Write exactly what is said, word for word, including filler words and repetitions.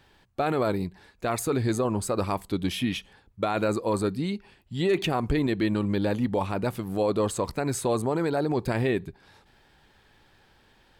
بنابراین در سال هزار و نهصد و هفتاد و شش بعد از آزادی یک کمپین بین المللی با هدف وادار ساختن سازمان ملل متحد